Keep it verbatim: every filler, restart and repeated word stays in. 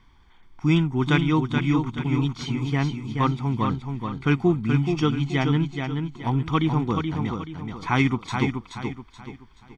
부인 로자리오 무리오 부통령이 지휘한 이번 선거는 결코 민주적이지 않는 엉터리 선거였다며 자유롭지도